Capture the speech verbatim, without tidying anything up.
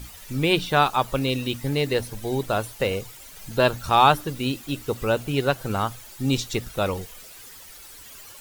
म्हेशा अपने लिखने दे सबूत आस्तै दरखास्त दी इक प्रति रखना निश्चत करो।